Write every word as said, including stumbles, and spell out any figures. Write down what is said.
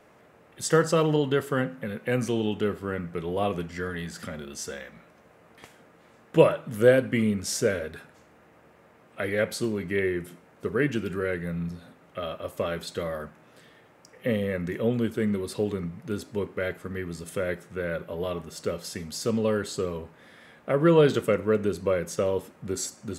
It starts out a little different and it ends a little different, but a lot of the journey is kind of the same. But that being said, I absolutely gave The Rage of the Dragon uh, a five star. And the only thing that was holding this book back for me was the fact that a lot of the stuff seems similar. So I realized if I'd read this by itself, this this